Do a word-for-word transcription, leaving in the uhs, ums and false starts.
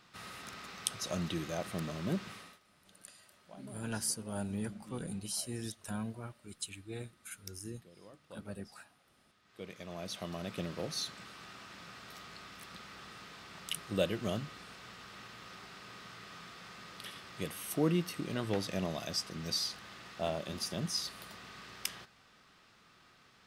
Let's undo that for a moment. Banasobanuye ko indishyi zitangwa hakurikijwe ubushobozi bw'abaregwa. Go to analyze harmonic intervals. Let it run. We had forty-two intervals analyzed in this uh, instance.